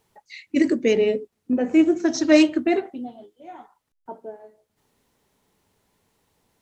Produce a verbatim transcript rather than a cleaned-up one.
இதுக்கு பேரு இந்த சிக்ஸ் ஹெச் ஃபைவ்க்கு பேரு பினல் இல்லையா? அப்ப